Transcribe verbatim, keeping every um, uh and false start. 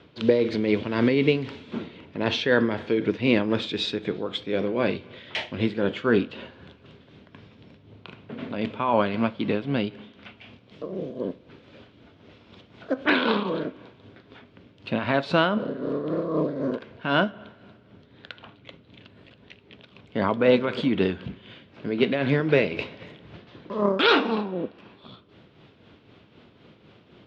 begs me when I'm eating and I share my food with him. Let's just see if it works the other way when he's got a treat. Let me paw at him like he does me. Can I have some? Huh? Here, I'll beg like you do. Let me get down here and beg.